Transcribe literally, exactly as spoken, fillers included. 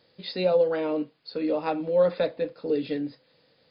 H C L around so you'll have more effective collisions.